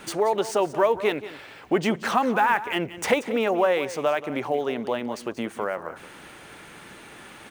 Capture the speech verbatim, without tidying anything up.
This world is so broken. Would you come back and take me away so that I can be holy and blameless with you forever?